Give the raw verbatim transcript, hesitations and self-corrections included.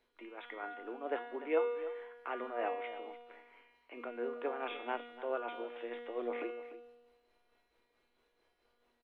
que van del uno de julio al uno de agosto. En Conde Duque van a sonar todas las voces, todos los ritmos.